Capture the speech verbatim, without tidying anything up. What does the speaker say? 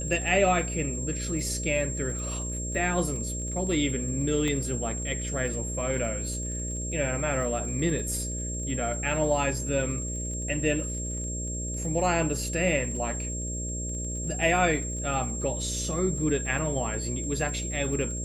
The A I can literally scan through thousands, probably even millions of like x-rays or photos, you know, in a matter of like minutes, you know, analyze them. And then from what I understand, like the A I um, got so good at analyzing, it was actually able to